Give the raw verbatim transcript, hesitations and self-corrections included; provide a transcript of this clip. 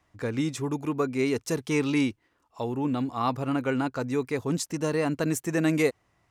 ಗಲೀಜ್ ಹುಡುಗ್ರು ಬಗ್ಗೆ ಎಚ್ಚರ್ಕೆ ಇರ್ಲಿ. ಅವ್ರು ನಮ್ ಆಭರಣಗಳ್ನ ಕದಿಯೋಕೆ ಹೊಂಚ್ತಿದಾರೆ ಅಂತನ್ನಿಸ್ತಿದೆ ನಂಗೆ.